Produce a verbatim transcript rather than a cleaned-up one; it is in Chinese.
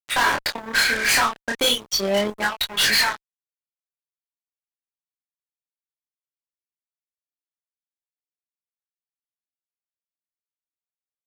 法同时上和电影节一样同时上。